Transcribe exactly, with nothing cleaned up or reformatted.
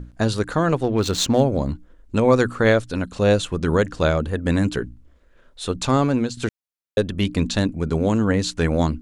As the carnival was a small one, no other craft in a class with the Red Cloud had been entered, so Tom and Mister had to be content with the one race they won.